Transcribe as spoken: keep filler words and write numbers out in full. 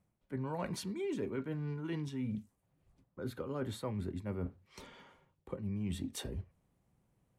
been writing some music. We've been, Lindsay has got a load of songs that he's never put any music to.